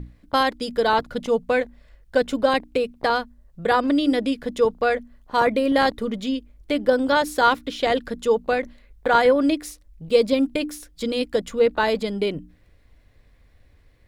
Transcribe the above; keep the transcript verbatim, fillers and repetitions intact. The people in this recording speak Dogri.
भारती करात खचोपड़, कछुगा टेक्टा, ब्राह्मणी नदी खचोपड़, हार्डेला थुरजी ते गंगा साफ्ट शैल्ल खचोपड़, ट्रायोनिक्स गैंजेटिकस जनेह् कछुए पाए जंदे न।